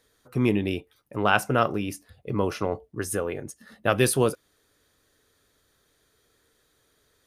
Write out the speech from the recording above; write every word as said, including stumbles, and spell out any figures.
community. And last but not least, emotional resilience. Now, this was